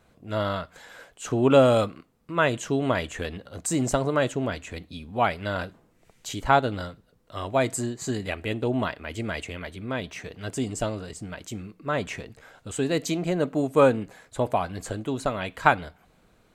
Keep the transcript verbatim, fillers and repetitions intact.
那除了卖出买权，呃，自营商是卖出买权以外，那其他的呢，呃，外资是两边都买，买进买权也买进卖权，那自营商也是买进卖权，呃，所以在今天的部分，从法人的程度上来看呢，